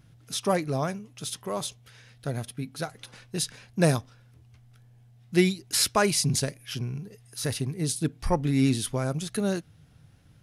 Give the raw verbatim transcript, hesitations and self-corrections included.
a straight line just across. Don't have to be exact. This now, the spacing section setting is the probably the easiest way. I'm just going to